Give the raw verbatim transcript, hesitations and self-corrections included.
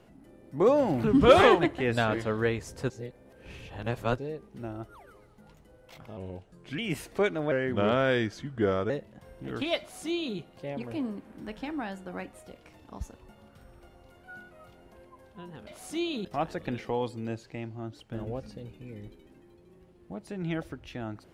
Boom! Boom! Now it's a race to it. Jennifer. It? Nah. Oh. Jeez, putting away. Nice, you got it. You can't see. Camera. You can. The camera is the right stick, also. I don't have it. See. Lots of controls in this game, huh? Spin. Now what's in here? What's in here for chunks?